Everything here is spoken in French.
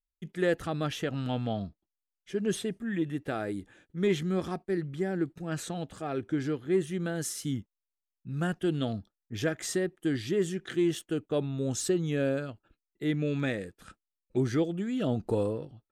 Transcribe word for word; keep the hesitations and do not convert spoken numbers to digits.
Petite lettre à ma chère maman. Je ne sais plus les détails, mais je me rappelle bien le point central que je résume ainsi. Maintenant, j'accepte Jésus-Christ comme mon Seigneur et mon Maître. Aujourd'hui encore,